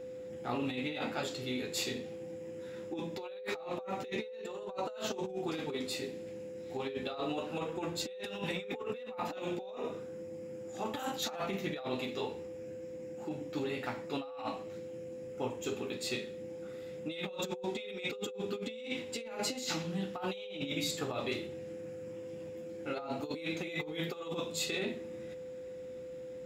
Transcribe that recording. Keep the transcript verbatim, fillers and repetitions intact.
কালো মেঘে আকাশ ঢেকে গেছে, উত্তরের খালপাড় থেকে জোর বাতাস হু হু করে বইছে, কোলের ডাল মটমট করছে যেন ভেঙে পড়বে মাথার উপর। হঠাৎ সারা পৃথিবী আলোকিত, খুব দূরে কাট্টনাদ পর্য পড়েছে। নির্ভর যুবকটির মৃত চোখ দুটি যে আছে সামনের পানে নিবিষ্ট ভাবে। রাত গভীর থেকে গভীরতর হচ্ছে,